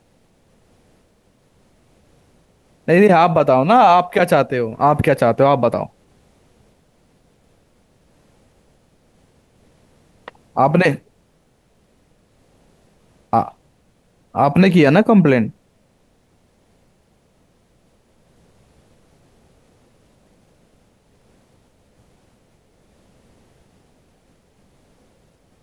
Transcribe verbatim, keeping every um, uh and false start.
नहीं नहीं, आप बताओ ना, आप क्या चाहते हो, आप क्या चाहते हो, आप बताओ। आपने आ, आपने किया ना कंप्लेंट?